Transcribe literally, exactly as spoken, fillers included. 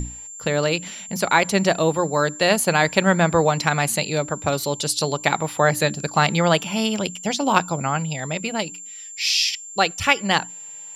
clearly. And so I tend to overword this. And I can remember one time I sent you a proposal just to look at before I sent it to the client. And you were like, hey, like there's a lot going on here. Maybe like, shh, like tighten up.